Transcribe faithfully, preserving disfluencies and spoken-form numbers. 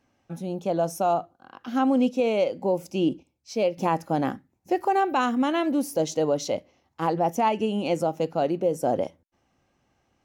تو این کلاسا همونی که گفتی شرکت کنم. فکر کنم بهمنم دوست داشته باشه. البته اگه این اضافه کاری بذاره.